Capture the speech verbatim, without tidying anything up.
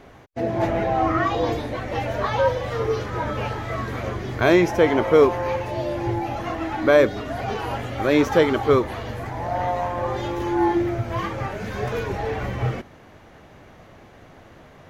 I think he's taking a poop. Babe, I think he's taking a poop.